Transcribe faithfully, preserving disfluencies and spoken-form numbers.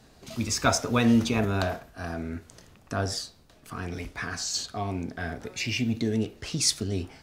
We discussed that when Gemma um, does finally pass on, uh, that she should be doing it peacefully